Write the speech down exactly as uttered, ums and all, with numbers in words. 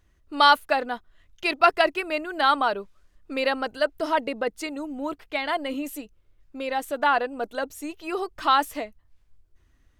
ਮਾਫ਼ ਕਰਨਾ, ਕਿਰਪਾ ਕਰਕੇ ਮੈਨੂੰ ਨਾ ਮਾਰੋ। ਮੇਰਾ ਮਤਲਬ ਤੁਹਾਡੇ ਬੱਚੇ ਨੂੰ ਮੂਰਖ ਕਹਿਣਾ ਨਹੀਂ ਸੀ। ਮੇਰਾ ਸਧਾਰਨ ਮਤਲਬ ਸੀ ਕੀ ਉਹ ਖ਼ਾਸ ਹੈ।